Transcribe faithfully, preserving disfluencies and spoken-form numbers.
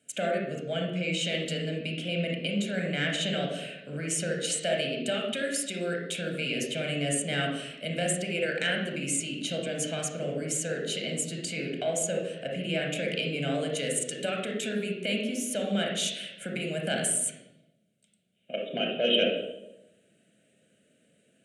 started with one patient and then became an international research study. Doctor Stuart Turvey is joining us now, investigator at the B C Children's Hospital Research Institute, also a pediatric immunologist. Doctor Turvey, thank you so much for being with us. It's my pleasure.